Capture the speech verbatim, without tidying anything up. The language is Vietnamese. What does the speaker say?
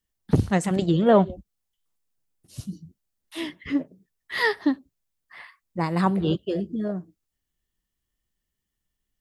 Rồi xong đi diễn luôn. Là là không diễn dữ chưa?